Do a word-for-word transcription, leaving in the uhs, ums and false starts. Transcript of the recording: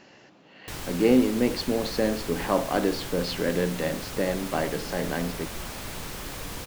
Again, it makes more sense to help others first rather than stand by the sidelines.